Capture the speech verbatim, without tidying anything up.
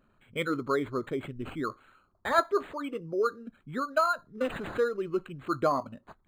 enter the Braves rotation this year. After Fried and Morton, you're not necessarily looking for dominance.